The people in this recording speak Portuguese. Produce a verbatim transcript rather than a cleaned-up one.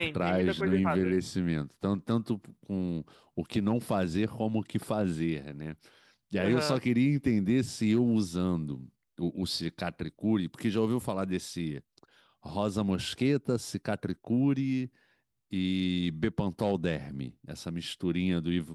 tem, traz tem no envelhecimento. Então, tanto com o que não fazer como o que fazer, né? E aí uhum. eu só queria entender se eu usando o, o Cicatricure, porque já ouviu falar desse Rosa Mosqueta, Cicatricure e Bepantol Derme, essa misturinha do